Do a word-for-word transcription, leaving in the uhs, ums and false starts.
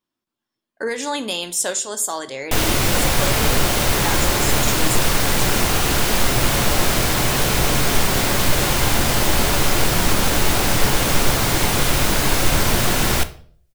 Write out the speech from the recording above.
Originally named Socialist Solidarity, it was affiliated with the International Socialist